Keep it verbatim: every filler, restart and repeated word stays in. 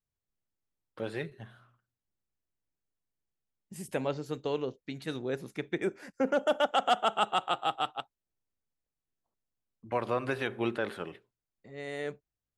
Pues sí. El sistema esos son todos los pinches huesos, ¿qué pedo? ¿Por dónde se oculta el sol? Eh,